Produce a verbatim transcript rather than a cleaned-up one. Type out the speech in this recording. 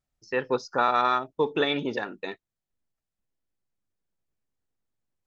सिर्फ उसका hook line ही जानते हैं।